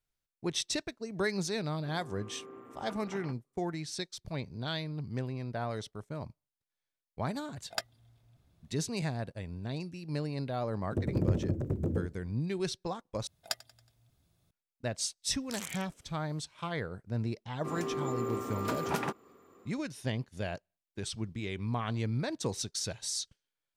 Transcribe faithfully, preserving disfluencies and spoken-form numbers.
which typically brings in, on average, five hundred forty-six point nine million dollars per film. Why not? Disney had a ninety million dollars marketing budget for their newest blockbuster. That's two and a half times higher than the average Hollywood film budget. You would think that this would be a monumental success.